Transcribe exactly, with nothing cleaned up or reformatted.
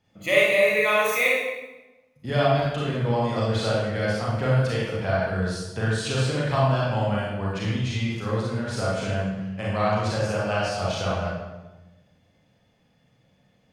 Jay, anything on this game? Yeah, I'm actually going to go on the other side of you guys. I'm going to take the Packers. There's just going to come that moment where Jimmy G throws an interception and Rodgers has that last touchdown.